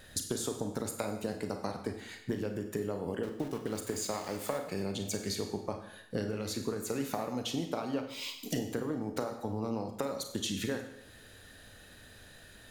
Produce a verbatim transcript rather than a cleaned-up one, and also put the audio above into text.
spesso contrastanti anche da parte degli addetti ai lavori, al punto che la stessa AIFA, che è l'agenzia che si occupa eh, della sicurezza dei farmaci in Italia, è intervenuta con una nota specifica